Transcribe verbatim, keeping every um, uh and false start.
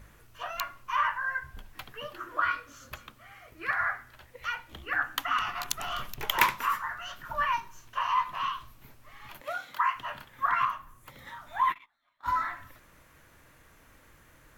can't ever be quenched. Your, your fantasies can't ever be quenched, can they? You freaking brats! What on?